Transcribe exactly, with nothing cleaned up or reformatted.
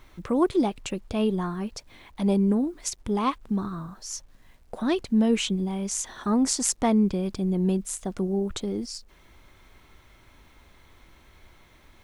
broad electric daylight, an enormous black mass, quite motionless, hung suspended in the midst of the waters.